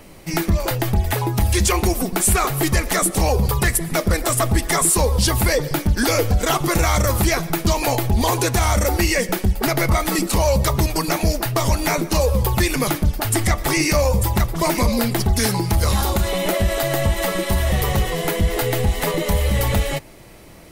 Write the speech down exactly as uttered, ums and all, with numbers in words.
Kichonguvu, ça, Fidel Castro. Texte de Pentas à Picasso. Je fais le rappeur revient dans mon monde d'art. Mié, Nabeba micro, Kabumbu Namu, Ronaldo. Film, DiCaprio, Baba Mungu